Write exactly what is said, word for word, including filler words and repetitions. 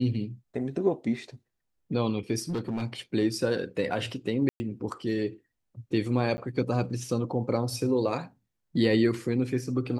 Uhum. Tem muito golpista. Não, no Facebook Marketplace é, tem- acho que tem mesmo, porque teve uma época que eu tava precisando comprar um celular, e aí eu fui no Facebook